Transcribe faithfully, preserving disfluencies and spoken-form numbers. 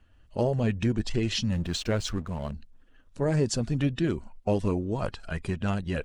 All my dubitation and distress were gone, for I had something to do, although what I could not yet